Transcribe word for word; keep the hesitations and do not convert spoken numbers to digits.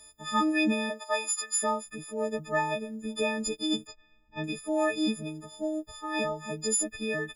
The hungry man placed himself before the bread and began to eat, and before evening the whole pile had disappeared.